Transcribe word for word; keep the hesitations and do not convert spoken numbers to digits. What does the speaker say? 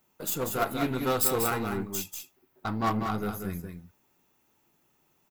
Such as that universal language, among other things.